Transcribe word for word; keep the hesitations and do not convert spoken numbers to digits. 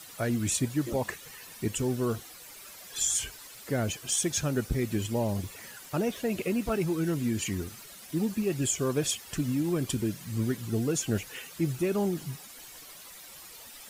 I received your book. It's over, gosh, six hundred pages long. And I think anybody who interviews you, it would be a disservice to you and to the, the listeners if they don't